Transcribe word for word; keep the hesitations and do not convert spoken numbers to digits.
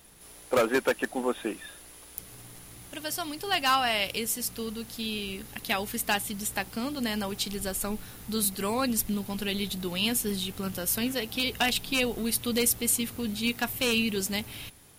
Prazer estar aqui com vocês. Professor, muito legal é esse estudo que, que a U F está se destacando, né, na utilização dos drones no controle de doenças de plantações. É que acho que o estudo é específico de cafeeiros, né?